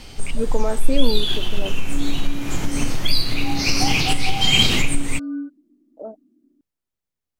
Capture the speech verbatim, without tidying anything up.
Tu veux commencer ou je commence?